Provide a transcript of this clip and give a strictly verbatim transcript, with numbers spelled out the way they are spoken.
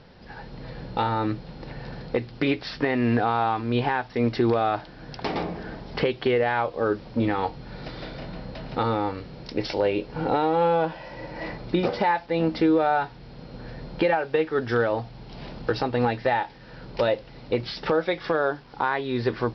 Um, it beats than uh, me having to uh, take it out, or you know, um, it's late. Uh, beats having to uh, get out a bigger drill or something like that. But it's perfect for, I use it for